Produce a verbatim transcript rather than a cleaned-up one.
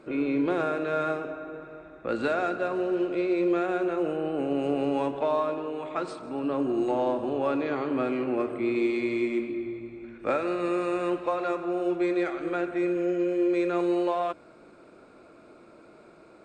إيمانا فزادهم إيمانا وقالوا حسبنا الله ونعم الوكيل فانقلبوا بنعمة من الله